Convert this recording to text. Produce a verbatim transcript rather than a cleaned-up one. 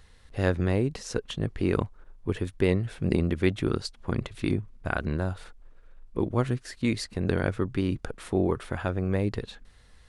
To have made such an appeal would have been, from the individualist point of view, bad enough. But what excuse can there ever be put forward for having made it?